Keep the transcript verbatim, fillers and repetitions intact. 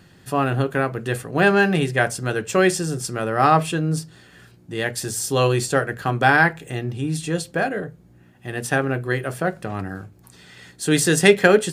fun and hooking up with different women. He's got some other choices and some other options. The ex is slowly starting to come back, and he's just better. And it's having a great effect on her. So he says, hey, coach,